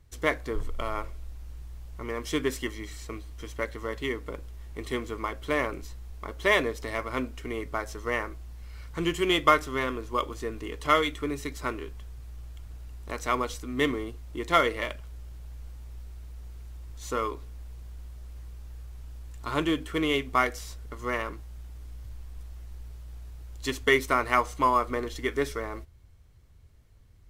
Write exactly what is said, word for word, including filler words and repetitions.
perspective, uh, I mean, I'm sure this gives you some perspective right here, but in terms of my plans, my plan is to have one hundred twenty-eight bytes of RAM. one hundred twenty-eight bytes of RAM is what was in the Atari twenty-six hundred. That's how much the memory the Atari had. So, one hundred twenty-eight bytes of RAM, just based on how small I've managed to get this RAM,